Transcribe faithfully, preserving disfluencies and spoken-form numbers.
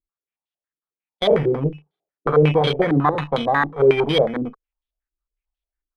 Heddiw, byddai'n derbyn y math yma o eiriau mewn